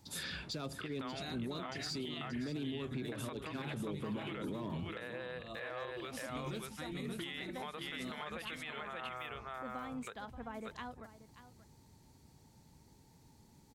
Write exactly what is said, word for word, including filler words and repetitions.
South Koreans então, want to see many more people held accountable for what went wrong. É, é algo assim, é algo assim que uma das coisas que eu mais admiro, mais admiro na... The Vine stuff provided outright.